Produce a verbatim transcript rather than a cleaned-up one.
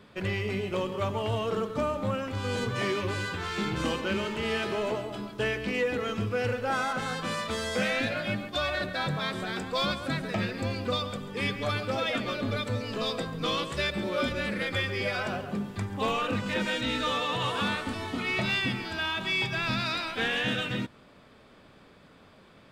Tenido otro amor como el tuyo, no te lo niego, te quiero en verdad. Pero no importa, pasan cosas en el mundo y cuando hay amor profundo no se puede remediar. Porque he venido a